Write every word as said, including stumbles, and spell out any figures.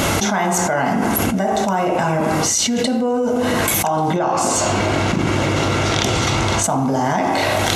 transparent. That's why are suitable on gloss. Some black.